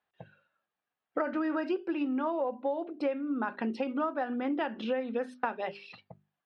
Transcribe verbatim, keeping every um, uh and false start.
Rydw i wedi blino o bob dim ac yn teimlo fel mynd adre i fy stafell.